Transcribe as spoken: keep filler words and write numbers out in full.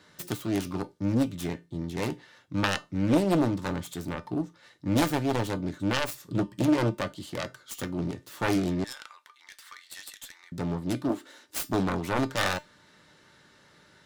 stosujesz go nigdzie indziej, ma minimum dwanaście znaków, nie zawiera żadnych nazw lub imion takich jak szczególnie Twoje imię albo imię Twoich dzieci czy innych domowników, współmałżonka,